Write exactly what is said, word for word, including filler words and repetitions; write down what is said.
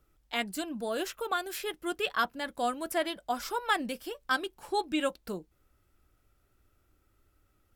একজন বয়স্ক মানুষের প্রতি আপনার কর্মচারীর অসম্মান দেখে আমি খুব বিরক্ত।